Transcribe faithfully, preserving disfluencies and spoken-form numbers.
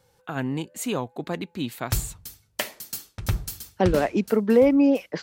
Anni si occupa di P F A S. Allora, i problemi